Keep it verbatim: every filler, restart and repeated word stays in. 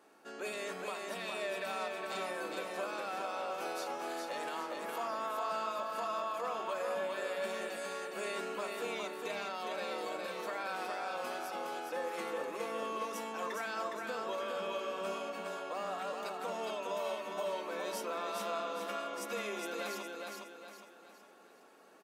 With my head up in the clouds, and I'm far, far away. With my feet down in the crowds, they lose around the world. But the call of home is loud, still.